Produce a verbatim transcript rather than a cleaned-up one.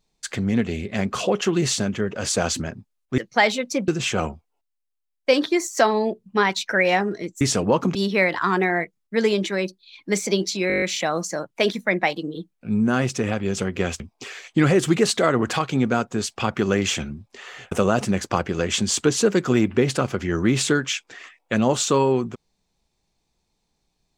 community and culturally centered assessment. It's a pleasure to be to the show. Thank you so much, Graham. It's Lisa, welcome to be here and honored. Really enjoyed listening to your show. So thank you for inviting me. Nice to have you as our guest. You know, hey, as we get started, we're talking about this population, the Latinx population, specifically based off of your research and also the